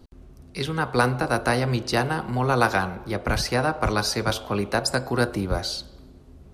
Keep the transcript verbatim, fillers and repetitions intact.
És una planta de talla mitjana molt elegant i apreciada per les seves qualitats decoratives.